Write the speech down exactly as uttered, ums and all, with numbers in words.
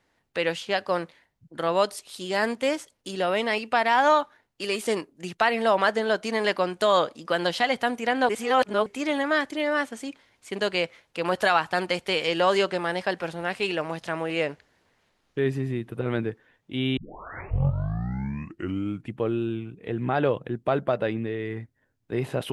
pero llega con robots gigantes y lo ven ahí parado y le dicen, dispárenlo, mátenlo, tírenle con todo. Y cuando ya le están tirando, dicen, "Oh, no, tírenle más, tírenle más", así. Siento que, que muestra bastante este, el odio que maneja el personaje y lo muestra muy bien. Sí, sí, sí, totalmente. Y el tipo, el, el malo, el Palpatine de, de esa